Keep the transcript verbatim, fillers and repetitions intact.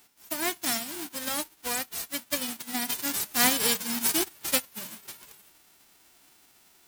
For a time, Bullock works with the International Spy Agency, Checkmate.